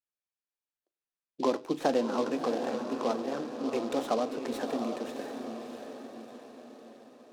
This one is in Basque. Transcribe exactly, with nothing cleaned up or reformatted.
Gorputzaren aurreko eta erdiko aldean bentosa batzuk izaten dituzte.